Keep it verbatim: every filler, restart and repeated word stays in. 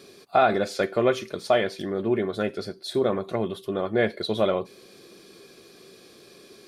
Ajakirjas Psychological Science ilmunud uurimus näitas, et suuremat rahuldust tunnevad need, kes osalevad